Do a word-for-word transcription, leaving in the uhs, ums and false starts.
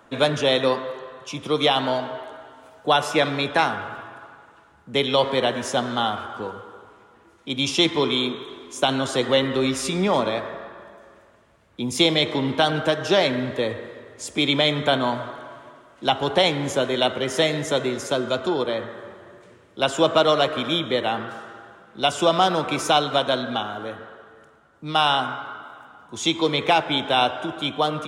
Nel Vangelo ci troviamo quasi a metà dell'opera di San Marco. I discepoli stanno seguendo il Signore, insieme con tanta gente sperimentano la potenza della presenza del Salvatore, la sua parola che libera, la sua mano che salva dal male. Ma, così come capita a tutti quanti